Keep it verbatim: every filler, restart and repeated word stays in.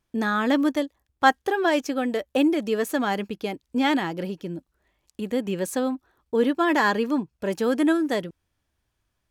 നാളെ മുതൽ പത്രം വായിച്ചുകൊണ്ട് എൻറെ ദിവസം ആരംഭിക്കാൻ ഞാൻ ആഗ്രഹിക്കുന്നു. ഇത് ദിവസവും ഒരുപാട് അറിവും പ്രചോദനവും തരും.